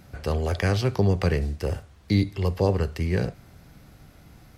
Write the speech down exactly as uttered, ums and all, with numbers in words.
En la casa com a parenta, i la pobra tia...